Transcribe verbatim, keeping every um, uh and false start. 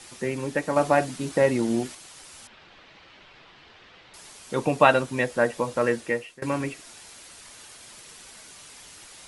Tem muito aquela vibe de interior. Eu comparando com minha cidade de Fortaleza, que é extremamente...